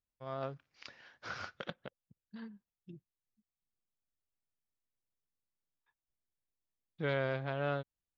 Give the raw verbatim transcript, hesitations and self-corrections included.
啊，对，反正。